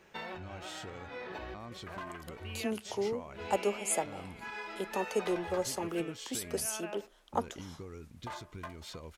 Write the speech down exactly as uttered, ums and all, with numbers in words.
Kimiko adorait sa mère et tentait de lui ressembler le plus possible en tout.